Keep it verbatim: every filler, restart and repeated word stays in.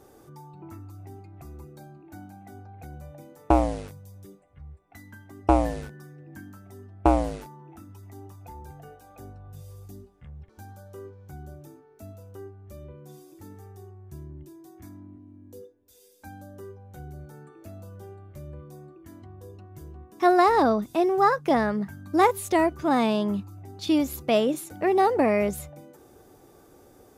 Hello and welcome. Let's start playing. Choose space or numbers.